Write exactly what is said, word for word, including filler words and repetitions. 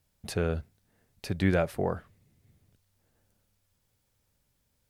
to to do that for.